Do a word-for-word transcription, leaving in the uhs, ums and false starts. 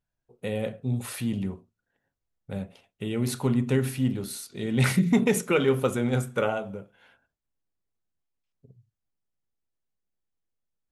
é um filho, né? Eu escolhi ter filhos, ele escolheu fazer mestrado.